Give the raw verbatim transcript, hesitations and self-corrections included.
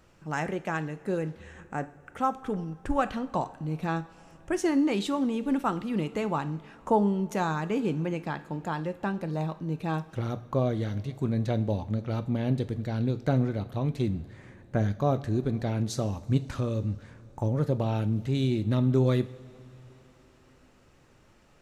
หลายรายการเหลือเกินครอบคลุมทั่วทั้งเกาะนะคะเพราะฉะนั้นในช่วงนี้เพื่อนฟังที่อยู่ในไต้หวันคงจะได้เห็นบรรยากาศของการเลือกตั้งกันแล้วนะคะครับก็อย่างที่คุณอัญชันบอกนะครับแม้จะเป็นการเลือกตั้งระดับท้องถิ่นแต่ก็ถือเป็นการสอบมิดเทอมของรัฐบาลที่นำโดย